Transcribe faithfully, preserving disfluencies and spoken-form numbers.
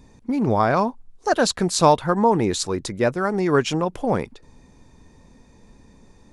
Meanwhile, let us consult harmoniously together on the original point.